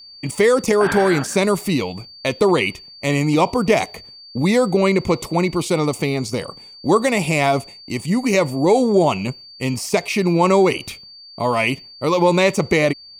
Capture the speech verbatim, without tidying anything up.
In fair territory in center field at the rate and in the upper deck, we are going to put twenty percent of the fans there. We're going to have, if you have row one in section one oh eight, all right, or, well, that's a bad,